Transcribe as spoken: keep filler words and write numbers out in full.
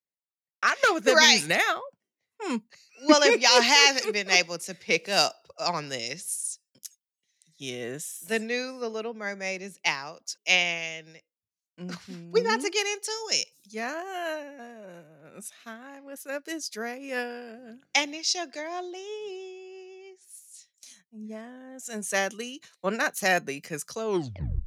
I know what that right. means now. Hmm. Well, if y'all haven't been able to pick up on this, yes, the new The Little Mermaid is out, and mm-hmm. we about to get into it. Yes. Hi, what's up? It's Drea, and it's your girl Lise. Yes, and sadly, well, not sadly, because Chloe